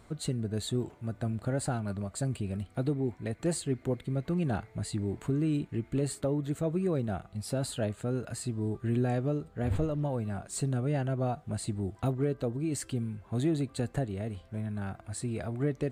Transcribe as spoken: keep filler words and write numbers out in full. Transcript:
utsinbadasu matam khara sangna dumak sangkhigani adubu latest report ki matungina masibu fully replace tawdri fabagi oina insas rifle asibu reliable rifle ama oina sinaba yanaba masibu upgrade tawgi scheme hoji hoji chathari ari loinana masigi upgraded